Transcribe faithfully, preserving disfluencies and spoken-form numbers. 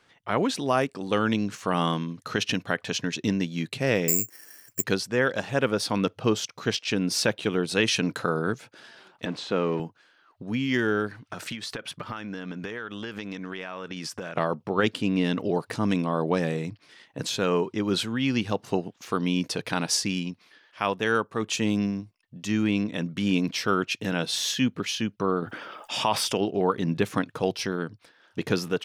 I always like learning from Christian practitioners in the U K because they're ahead of us on the post-Christian secularization curve. And so we're a few steps behind them, and they're living in realities that are breaking in or coming our way. And so it was really helpful for me to kind of see how they're approaching doing and being church in a super, super hostile or indifferent culture, because the